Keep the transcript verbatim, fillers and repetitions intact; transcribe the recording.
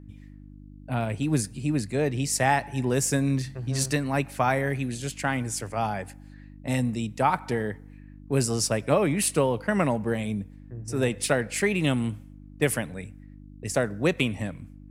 Uh, he was he was good. He sat, he listened. Mm-hmm. He just didn't like fire. He was just trying to survive. And the doctor was just like, "Oh, you stole a criminal brain." Mm-hmm. So they started treating him differently. They started whipping him.